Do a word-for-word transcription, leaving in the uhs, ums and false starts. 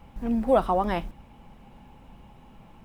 แล้วมึงพูดกับเขาว่าไง